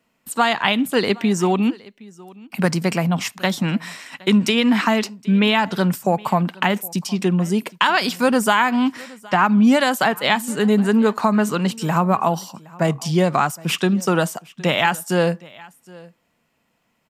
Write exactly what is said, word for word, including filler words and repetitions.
zwei Einzelepisoden, über die wir gleich noch sprechen, in denen halt mehr drin vorkommt als die Titelmusik. Aber ich würde sagen, da mir das als erstes in den Sinn gekommen ist, und ich glaube auch bei dir war es bestimmt so, dass der erste